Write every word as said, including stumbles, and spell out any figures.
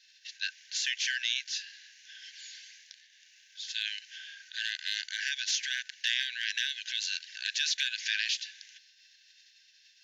that suits your needs. So I, I, I have it strapped down right now because it, I just got it finished.